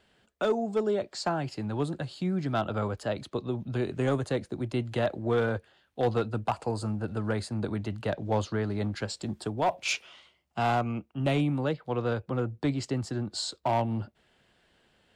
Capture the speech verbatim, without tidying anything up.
overly exciting. There wasn't a huge amount of overtakes, but the the, the overtakes that we did get were, or the, the battles and the, the racing that we did get was really interesting to watch. Um, namely, one of the one of the biggest incidents on